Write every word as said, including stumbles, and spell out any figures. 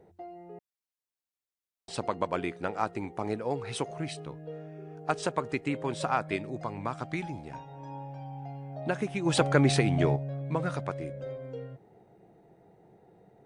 sa pagbabalik ng ating Panginoong Hesukristo at sa pagtitipon sa atin upang makapiling niya. Nakikiusap kami sa inyo, mga kapatid.